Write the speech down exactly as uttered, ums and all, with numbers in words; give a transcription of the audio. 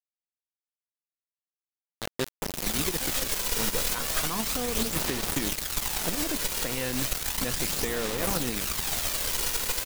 And also, let me just say this too, I'm not a fan necessarily, I don't have anything